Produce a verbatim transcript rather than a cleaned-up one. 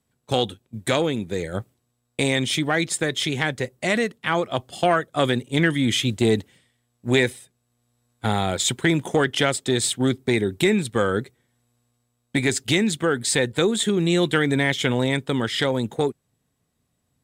called Going There. And she writes that she had to edit out a part of an interview she did with uh, Supreme Court Justice Ruth Bader Ginsburg, because Ginsburg said those who kneel during the national anthem are showing, quote,